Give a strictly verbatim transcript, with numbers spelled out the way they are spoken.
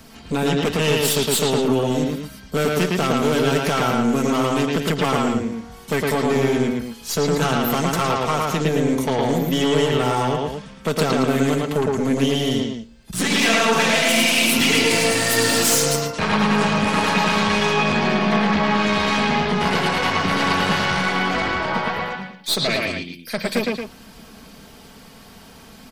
ในประเทศสุดโทรมลงและติดตามด้วยรายการเมืองเราในปัจจุบันแต่ก่อนอื่นศูนย์ข่าวฟังข่าวภาคที่หนึ่งของ วี โอ เอ ลาวประจำในวันพุธมื้อนี้ วี โอ เอ Newsสบายดีครับ